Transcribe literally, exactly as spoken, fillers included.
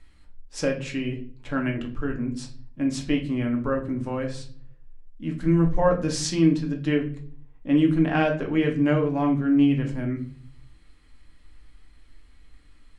said she, turning to Prudence, and speaking in a broken voice. "You can report this scene to the Duke, and you can add that we have no longer need of him."